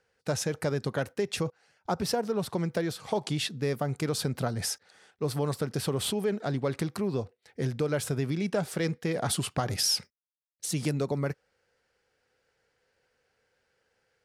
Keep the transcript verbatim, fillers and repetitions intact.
está cerca de tocar techo, a pesar de los comentarios hawkish de banqueros centrales. Los bonos del Tesoro suben, al igual que el crudo. El dólar se debilita frente a sus pares. Siguiendo con mercados.